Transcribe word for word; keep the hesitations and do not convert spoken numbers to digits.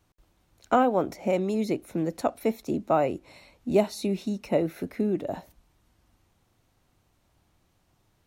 I want to hear music from the top fifty by Yasuhiko Fukuda.